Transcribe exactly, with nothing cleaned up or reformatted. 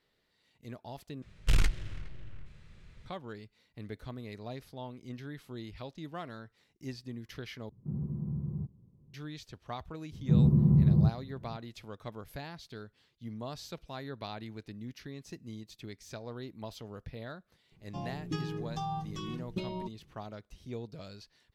In often recovery and becoming a lifelong injury-free, healthy runner is the nutritional injuries. To properly heal and allow your body to recover faster, you must supply your body with the nutrients it needs to accelerate muscle repair, and that is what the Amino Company's product Heal does